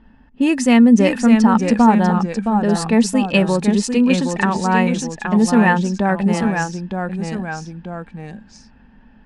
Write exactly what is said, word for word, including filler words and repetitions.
He examines it from top to bottom, though scarcely able to distinguish its outlines in the surrounding darkness.